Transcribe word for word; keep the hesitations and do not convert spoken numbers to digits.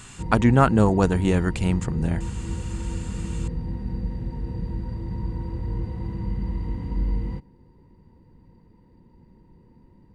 I do not know whether he ever came from there.